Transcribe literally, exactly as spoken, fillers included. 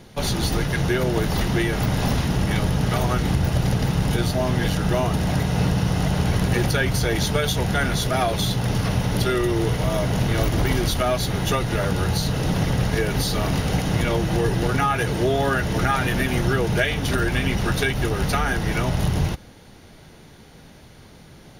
buses that can deal with you being, you know, gone as long as you're gone. It takes a special kind of spouse to, uh, you know, to be the spouse of a truck driver. It's, it's um, you know, we're, we're not at war and we're not in any real danger at any particular time, you know.